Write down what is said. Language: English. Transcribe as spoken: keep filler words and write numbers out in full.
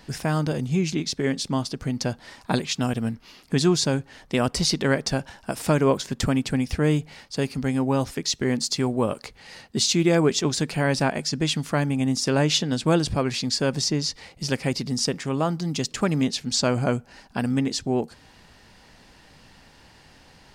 with founder and hugely experienced master printer Alex Schneiderman, who is also the artistic director at Photo Oxford twenty twenty-three, so he can bring a wealth of experience to your work. The studio, which also carries out exhibition framing and installation as well as publishing services, is located in central London, just twenty minutes from Soho and a minute's walk